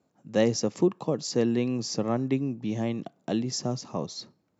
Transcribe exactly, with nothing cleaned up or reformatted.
there is a food court selling serunding behind Alisa's house